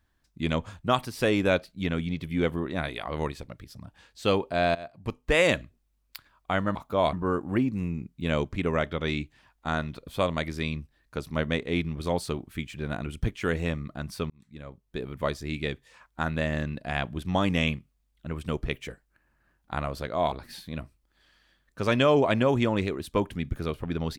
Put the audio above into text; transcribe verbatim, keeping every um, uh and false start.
You know, not to say that, you know, you need to view every... Yeah, yeah, I've already said my piece on that. So, uh, but then, I remember, oh God, I remember reading, you know, pedo rag dot I E, and I saw the magazine, because my mate Aidan was also featured in it, and there was a picture of him and some, you know, bit of advice that he gave, and then uh, was my name, and there was no picture. And I was like, oh, like, you know... Because I know I know he only spoke to me because I was probably the most